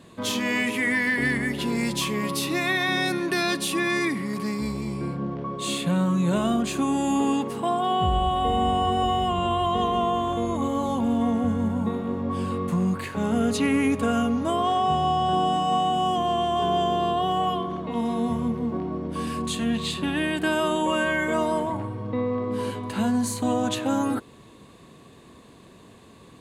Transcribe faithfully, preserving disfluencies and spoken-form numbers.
至于一之间的距离，想要触碰不可及的梦，咫尺的温柔探索成